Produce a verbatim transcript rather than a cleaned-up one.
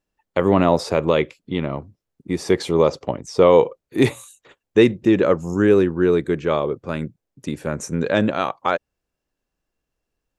Everyone else had like, you know, these six or less points. So they did a really, really good job at playing defense. And, and uh, I,